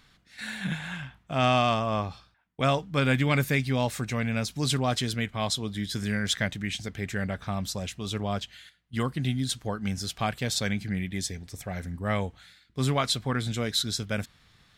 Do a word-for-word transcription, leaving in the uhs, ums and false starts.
Uh, well, but I do want to thank you all for joining us. Blizzard Watch is made possible due to the generous contributions at patreon.com slash Blizzard Watch. Your continued support means this podcast site and community is able to thrive and grow. Blizzard Watch supporters enjoy exclusive benefits